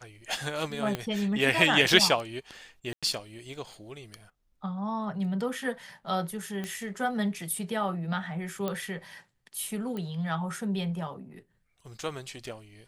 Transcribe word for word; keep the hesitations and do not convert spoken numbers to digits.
大鱼，呃，没有，我天，你们是在也也是哪儿钓？小鱼，也是小鱼，一个湖里面。哦，你们都是呃，就是是专门只去钓鱼吗？还是说是去露营，然后顺便钓鱼？我们专门去钓鱼。